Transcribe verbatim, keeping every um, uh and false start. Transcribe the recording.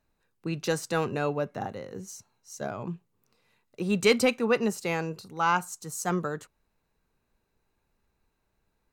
We just don't know what that is. So he did take the witness stand last December.